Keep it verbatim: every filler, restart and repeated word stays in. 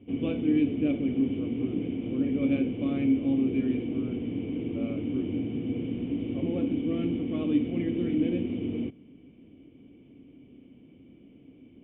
But there is definitely room for improvement. We're going to go ahead and find all those areas for uh, improvement. So I'm going to let this run for probably twenty or thirty minutes.